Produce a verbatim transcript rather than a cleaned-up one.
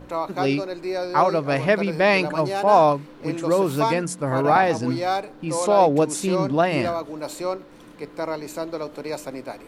Out of a heavy bank of fog which rose against the horizon, he saw what seemed land.